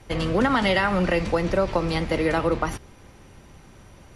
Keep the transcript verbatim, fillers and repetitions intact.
De ninguna manera un reencuentro con mi anterior agrupación.